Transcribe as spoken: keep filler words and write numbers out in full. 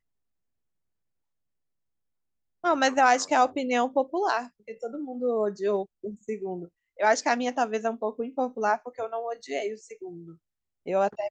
Não, mas eu acho que é a opinião popular, porque todo mundo odiou o segundo. Eu acho que a minha talvez é um pouco impopular, porque eu não odiei o segundo. Eu até